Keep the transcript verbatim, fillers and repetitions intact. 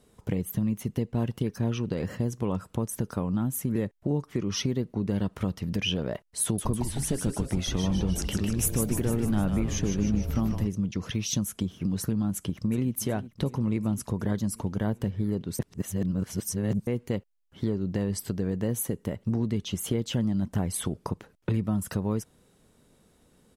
Predstavnici te partije kažu da je Hezbolah podstakao nasilje u okviru šireg udara protiv države. Sukobi su se, kako piše londonski list, odigrali na bivšoj liniji fronta između hrišćanskih i muslimanskih milicija tokom libanskog građanskog rata hiljadu sedamsto devedesete do hiljadu devetsto devedesete. budeći sjećanja na taj sukob. Libanska vojska